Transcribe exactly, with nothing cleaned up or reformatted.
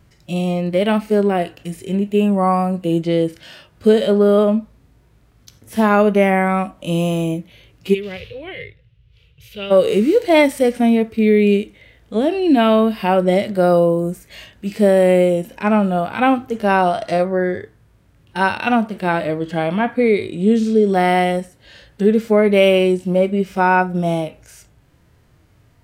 and they don't feel like it's anything wrong. They just put a little towel down and get right to work. So if you've had sex on your period, let me know how that goes, because I don't know. I don't think I'll ever, I, I don't think I'll ever try. My period usually lasts three to four days, maybe five max.